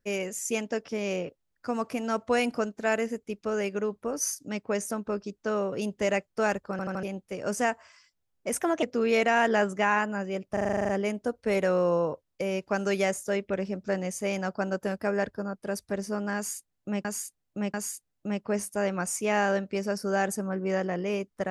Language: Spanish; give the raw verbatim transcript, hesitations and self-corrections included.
Eh, siento que como que no puedo encontrar ese tipo de grupos, me cuesta un poquito interactuar con la gente. O sea, es como que tuviera las ganas y el talento, pero eh, cuando ya estoy, por ejemplo, en escena o cuando tengo que hablar con otras personas, me, me, me cuesta demasiado, empiezo a sudar, se me olvida la letra.